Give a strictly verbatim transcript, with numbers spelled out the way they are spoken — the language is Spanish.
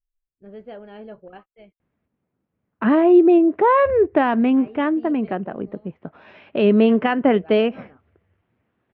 No sé si alguna vez lo jugaste. Ay, me encanta, me Ahí encanta, sí me me encanta. Uy, toqué encantó. esto. Eh, me encanta el Está muy tej. bueno.